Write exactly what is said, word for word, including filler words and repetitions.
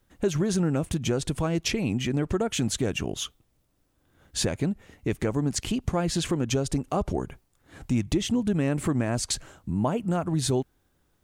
has risen enough to justify a change in their production schedules. Second, if governments keep prices from adjusting upward, the additional demand for masks might not result